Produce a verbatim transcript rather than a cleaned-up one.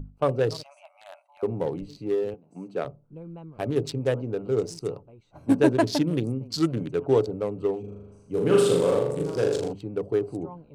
放在心里面有某一些我们讲还没有清干净的垃圾，你在这个心灵之旅的过程当中，有没有什么也在重新的恢复